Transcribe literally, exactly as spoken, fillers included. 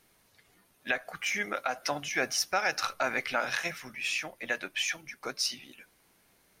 La coutume a tendu à disparaître avec la Révolution et l'adoption du Code civil.